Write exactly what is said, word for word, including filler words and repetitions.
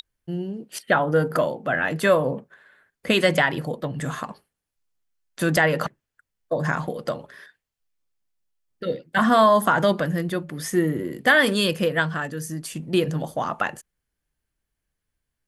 嗯，小的狗本来就可以在家里活动就好，就家里的空够它活动。对，然后法斗本身就不是，当然你也可以让它就是去练什么滑板，